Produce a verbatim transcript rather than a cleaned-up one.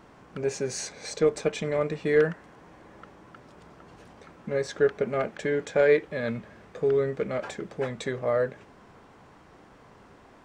This is still touching onto here. Nice grip but not too tight, and pulling but not too pulling too hard.